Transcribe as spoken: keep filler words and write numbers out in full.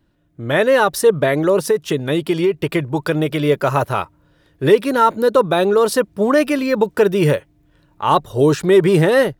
मैंने आपसे बैंगलोर से चेन्नई के लिए टिकट बुक करने के लिए कहा था, लेकिन आपने तो बैंगलोर से पुणे के लिए बुक कर दी है। आप होश में भी हैं?